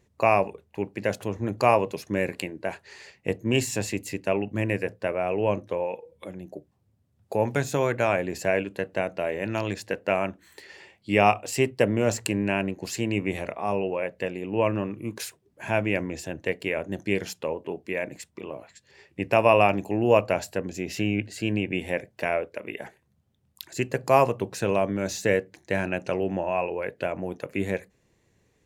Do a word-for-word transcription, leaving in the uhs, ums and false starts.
kaavo- pitäisi tulla sellainen kaavoitusmerkintä, että missä sit sitä menetettävää luontoa niin kuin kompensoidaan, eli säilytetään tai ennallistetaan. Ja sitten myöskin nämä niin kuin siniviheralueet, eli luonnon yksi häviämisen tekijä, että ne pirstoutuu pieniksi piloiksi. Niin tavallaan niin kuin luotaisiin tämmöisiä siniviherkäytäviä. Sitten kaavoituksella on myös se, että tehdään näitä lumoalueita ja muita viher